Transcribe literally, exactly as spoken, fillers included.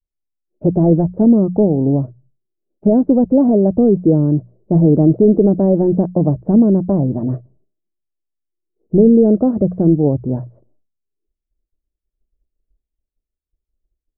He käyvät samaa koulua. He asuvat lähellä toisiaan ja heidän syntymäpäivänsä ovat samana päivänä. Milli on kahdeksanvuotias.